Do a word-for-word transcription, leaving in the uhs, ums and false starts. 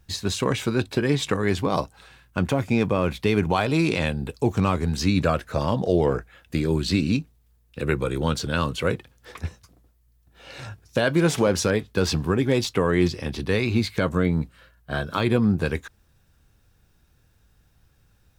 It's the source for the today's story as well. I'm talking about David Wiley and Okanagan Z dot com, or the O Z. Everybody wants an ounce, right? Fabulous website, does some really great stories, and today he's covering an item that occurred